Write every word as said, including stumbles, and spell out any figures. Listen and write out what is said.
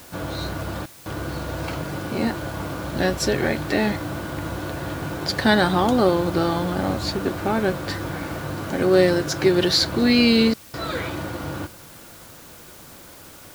Yeah, that's it right there. It's kind of hollow though. I don't see the product. Right away, let's give it a squeeze.